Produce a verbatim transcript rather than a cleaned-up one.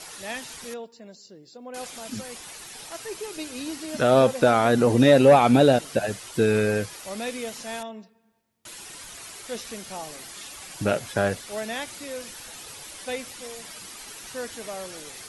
Nashville, Tennessee. Someone else might say, I think it would be easier. اه بتاع الأغنية اللي هو عملها بتاعت or maybe a sound Christian college. لا مش عارف. Or an active, faithful church of our Lord.